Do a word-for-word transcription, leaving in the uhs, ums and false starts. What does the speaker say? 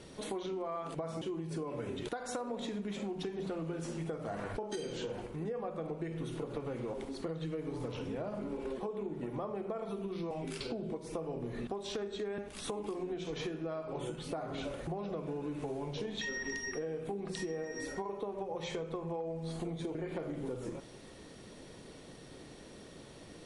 tworzyła bas przy ulicy Łabędzie. Tak samo chcielibyśmy uczynić na lubelskich Tatarach. Po pierwsze, nie ma tam obiektu sportowego z prawdziwego zdarzenia. Po drugie, mamy bardzo dużo szkół podstawowych. Po trzecie, są to również osiedla osób starszych. Można byłoby połączyć e, funkcję sportowo-oświatową z funkcją rehabilitacyjną.